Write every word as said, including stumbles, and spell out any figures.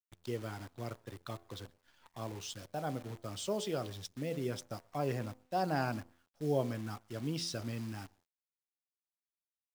keväänä kvartteri kakkosen alussa. Ja tänään me puhutaan sosiaalisesta mediasta, aiheena tänään, huomenna ja missä mennään.